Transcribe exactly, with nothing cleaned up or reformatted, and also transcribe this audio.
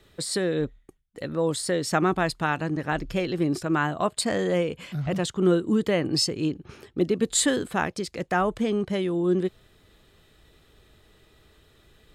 Så vores samarbejdspartner, Det Radikale Venstre, meget optaget af, uh-huh. at der skulle noget uddannelse ind. Men det betød faktisk, at dagpengeperioden